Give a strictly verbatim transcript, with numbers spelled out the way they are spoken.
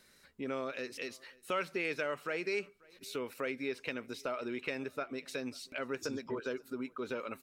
You know, it's it's Thursday is our Friday, so Friday is kind of the start of the weekend, if that makes sense. Everything that goes out for the week goes out on a